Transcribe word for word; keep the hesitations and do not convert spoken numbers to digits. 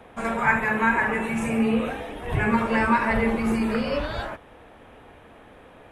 Tokoh agama hadir di sini, lama-lama hadir di sini.